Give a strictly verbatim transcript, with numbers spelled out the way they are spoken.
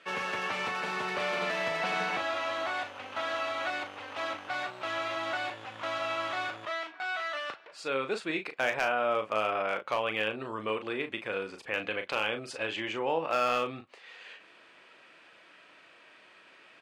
So this week I have uh, calling in remotely because it's pandemic times, as usual. Um,